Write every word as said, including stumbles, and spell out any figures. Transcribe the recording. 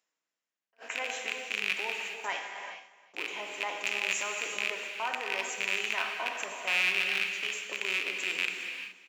A clash between both sides would have likely resulted in the fatherless Marina otter family being chased away again.